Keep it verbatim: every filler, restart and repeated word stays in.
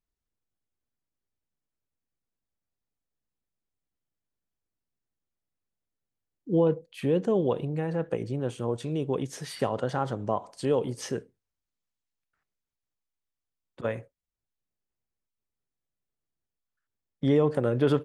我觉得我应该在北京的时候经历过一次小的沙尘暴，只有一次。对，也有可能就是